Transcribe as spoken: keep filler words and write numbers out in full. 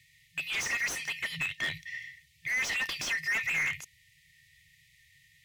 I guess there was something good about them. Or was it looking to your grandparents?